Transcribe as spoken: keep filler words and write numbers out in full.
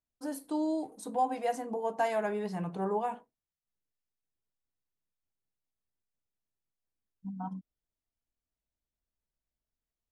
Entonces tú, supongo, vivías en Bogotá y ahora vives en otro lugar. Ajá.